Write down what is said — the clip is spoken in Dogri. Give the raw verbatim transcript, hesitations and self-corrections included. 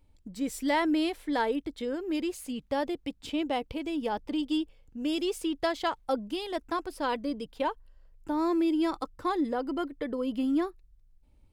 जिसलै में फ्लाइट च मेरी सीटा दे पिच्छें बैठे दे यात्री गी मेरी सीटा शा अग्गें लत्तां पसारदे दिक्खेआ तां मेरियां अक्खां लगभग टडोई गेइयां।